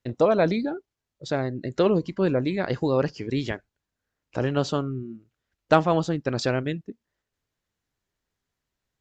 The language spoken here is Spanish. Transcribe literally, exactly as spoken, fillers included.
en toda la liga, o sea, en, en todos los equipos de la liga hay jugadores que brillan. Tal vez no son tan famosos internacionalmente.